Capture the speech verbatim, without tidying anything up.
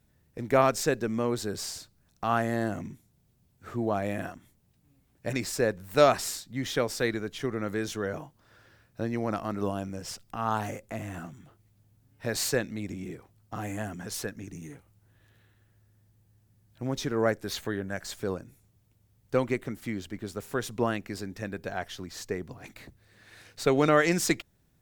And God said to Moses, I am who I am. And he said, thus you shall say to the children of Israel. And then you want to underline this. I am has sent me to you. I am has sent me to you. I want you to write this for your next fill-in. Don't get confused because the first blank is intended to actually stay blank. So when our insecurity